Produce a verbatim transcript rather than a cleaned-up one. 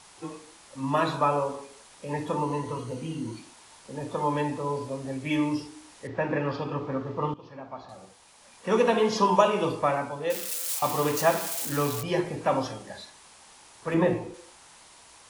más valor en estos momentos de virus, en estos momentos donde el virus está entre nosotros, pero que pronto será pasado. Creo que también son válidos para poder aprovechar los días que estamos en casa. Primero,